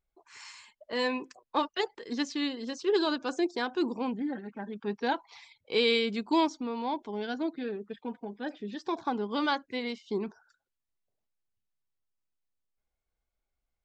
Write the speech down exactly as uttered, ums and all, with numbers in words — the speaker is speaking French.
Hem, en fait, je suis je suis le genre de personne qui a un peu grandi avec Harry Potter et du coup, en ce moment, pour une raison que que je comprends pas, je suis juste en train de remater les films.